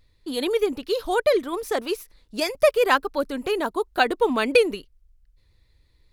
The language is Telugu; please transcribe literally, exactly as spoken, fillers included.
ఎనిమిదింటికి హోటల్ రూమ్ సర్వీస్ ఎంతకీ రాకపోతుంటే నాకు కడుపు మండింది.